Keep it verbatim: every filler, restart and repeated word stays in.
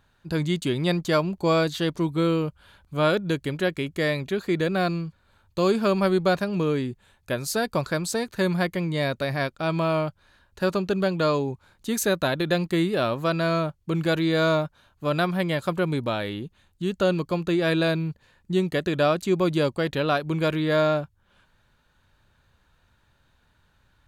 Thần di chuyển nhanh chóng qua Zeebrugge và ít được kiểm tra kỹ càng trước khi đến Anh. Tối hôm hai mươi ba tháng mười, cảnh sát còn khám xét thêm hai căn nhà tại hạt Armagh. Theo thông tin ban đầu, chiếc xe tải được đăng ký ở Varna, Bulgaria vào năm hai không một bảy dưới tên một công ty Ireland, nhưng kể từ đó chưa bao giờ quay trở lại Bulgaria.